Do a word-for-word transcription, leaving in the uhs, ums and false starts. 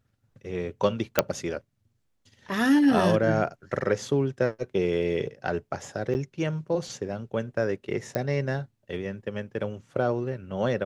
eh, con discapacidad. Ah, Ahora resulta que al pasar el tiempo se dan cuenta de que esa nena evidentemente era un fraude, no era